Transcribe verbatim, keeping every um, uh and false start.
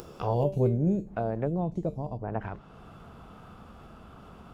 อ๋อผลเอ่อเนื้องอกที่กระเพาะออกแล้วนะครับ